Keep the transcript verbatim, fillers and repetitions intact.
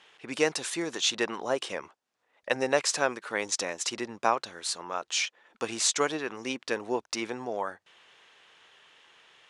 He began to fear that she didn't like him, and the next time the cranes danced, he didn't bow to her so much, but he strutted and leaped and whooped even more.